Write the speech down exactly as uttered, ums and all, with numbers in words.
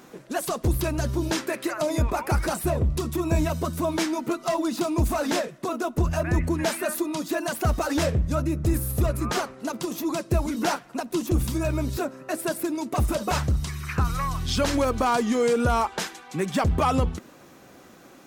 Laisse-toi pousser, nage pour monter, qu'il n'y a pas qu'à casser. Toute journée, y'a pas de famille, nous peut oh oui, j'en nous valier. Pendant pour elle, nous connaissons sous nos jeunesse la parier. Y'a dit dix, y'a dit date, n'a toujours été oui black. N'a toujours vu les mêmes gens, et ça c'est nous pas fait back. J'aime ouais bah yo et là, n'est y'a pas l'emploi.